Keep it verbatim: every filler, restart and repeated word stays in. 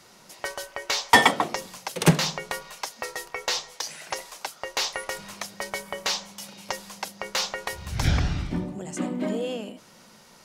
Como la sangre